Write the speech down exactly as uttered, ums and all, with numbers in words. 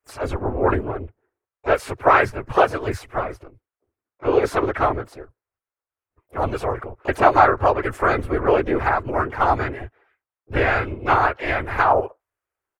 as a rewarding one that surprised them, pleasantly surprised them. Now look at some of the comments here on this article. I tell my Republican friends we really do have more in common than not, and how